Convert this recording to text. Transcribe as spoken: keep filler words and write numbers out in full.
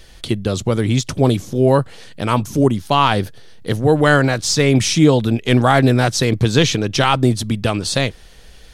kid does, whether he's twenty-four and I'm forty-five. If we're wearing that same shield and, and riding in that same position, the job needs to be done the same.